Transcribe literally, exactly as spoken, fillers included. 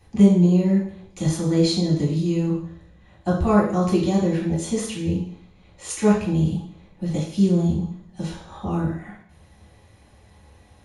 The mere desolation of the view, apart altogether from its history, struck me with a feeling of horror.